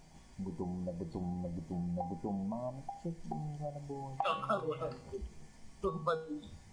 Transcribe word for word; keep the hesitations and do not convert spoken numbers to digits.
Gutom na gutom na gutom na gutom. Mga check din ka na buhay. Tumad